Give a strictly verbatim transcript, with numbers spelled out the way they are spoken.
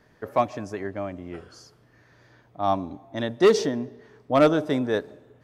functions that you're going to use. Um, in addition, one other thing that